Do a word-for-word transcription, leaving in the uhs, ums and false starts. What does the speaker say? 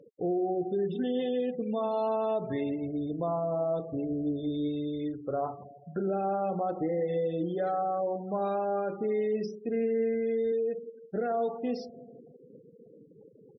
Oprijlit ma bima kifra blamate yaumati stri raukis